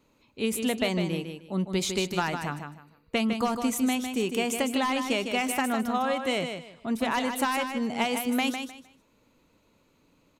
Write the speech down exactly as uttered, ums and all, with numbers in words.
ist lebendig und besteht weiter. Denn Gott ist mächtig, er ist der gleiche, gestern und heute und für alle Zeiten, er ist mächtig.